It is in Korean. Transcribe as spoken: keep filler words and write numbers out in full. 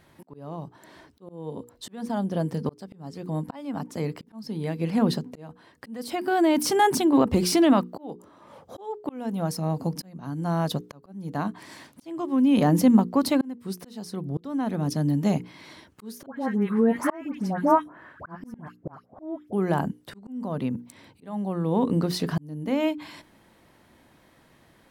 고요. 또 주변 사람들한테도 어차피 맞을 거면 빨리 맞자 이렇게 평소에 이야기를 해오셨대요. 근데 최근에 친한 친구가 백신을 맞고 호흡곤란이 와서 걱정이 많아졌다고 합니다. 친구분이 얀센 맞고 최근에 부스터샷으로 모더나를 맞았는데 부스터샷 이후에 사흘이 지나서 호흡곤란, 두근거림 이런 걸로 응급실 갔는데